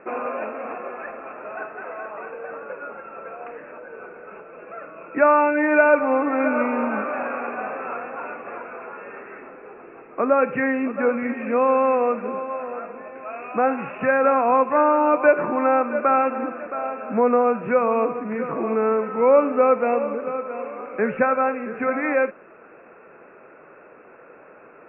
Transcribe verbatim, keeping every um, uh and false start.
يا أمير المؤمنين حالا که اینطوری شد من شعر آقا بخونم بعد مناجات میخونم. قول دادم امشب اینطوریه.